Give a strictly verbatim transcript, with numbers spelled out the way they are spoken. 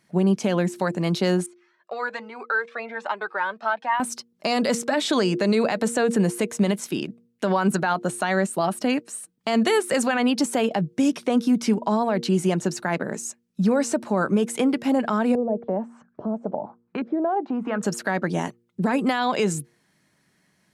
Winnie Taylor's Fourth and Inches, or the new Earth Rangers Underground podcast, and especially the new episodes in the Six Minutes feed, the ones about the Cyrus Lost tapes. And this is when I need to say a big thank you to all our G Z M subscribers. Your support makes independent audio like this possible. If you're not a G Z M subscriber yet, right now is